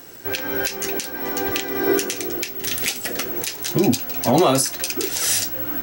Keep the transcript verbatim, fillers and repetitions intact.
Ooh, almost.